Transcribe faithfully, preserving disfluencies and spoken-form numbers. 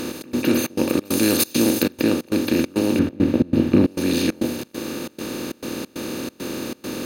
Toutefois, la version interprétée lors du concours Eurovision